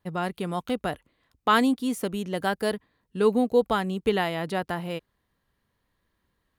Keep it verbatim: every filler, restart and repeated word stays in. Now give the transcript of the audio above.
تہوار کے موقع پر پانی کی سبیل لگا کر لوگوں کو پانی پلایا جاتا ہے ۔